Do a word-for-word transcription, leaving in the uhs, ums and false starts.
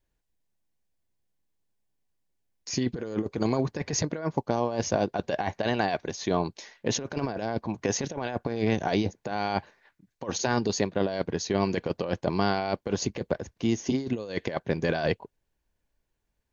Sí, pero lo que no me gusta es que siempre va enfocado a, esa- a, a estar en la depresión. Eso es lo que no me agrada, como que de cierta manera, pues ahí está forzando siempre a la depresión de que todo está mal, pero sí que pa- aquí sí lo de que aprender a,